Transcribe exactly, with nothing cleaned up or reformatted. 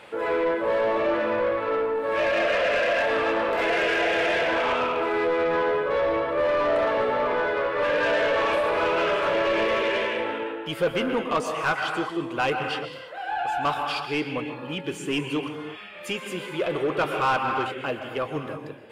Die Verbindung aus Herrschsucht und Leidenschaft, aus Machtstreben und Liebessehnsucht zieht sich wie ein roter Faden durch all die Jahrhunderte.